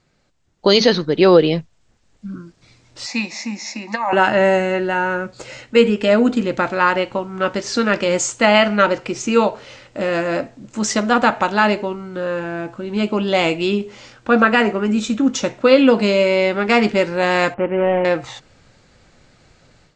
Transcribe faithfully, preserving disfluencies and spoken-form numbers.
con i suoi superiori. Mm. Sì, sì, sì, no, la- eh, la- vedi che è utile parlare con una persona che è esterna, perché se io eh, fossi andata a parlare con, eh, con i miei colleghi, poi magari, come dici tu, c'è quello che magari per, eh, per, eh,